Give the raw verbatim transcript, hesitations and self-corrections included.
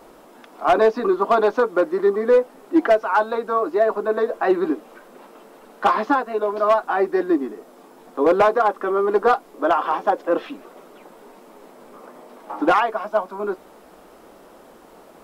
أنا سي نزخون سب بدلني لي يكاس على دو زي يخون الليل أيبل كحسات هي لو منها أيدلني لي ولا جاءت كم ملقى بلا كحسات عرفي تدعي كحسات تمنس